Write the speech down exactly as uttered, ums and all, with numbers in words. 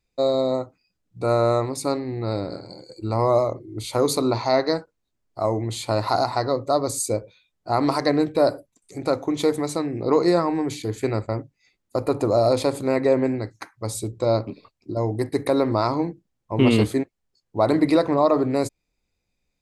ده مثلا آه، اللي هو مش هيوصل لحاجة او مش هيحقق حاجة وبتاع، بس اهم حاجة ان انت انت تكون شايف مثلا رؤية هم مش شايفينها، فاهم؟ فانت بتبقى شايف ان هي جاية منك، بس انت لو جيت تتكلم معاهم هم امم. شايفين. وبعدين بيجي لك من اقرب الناس،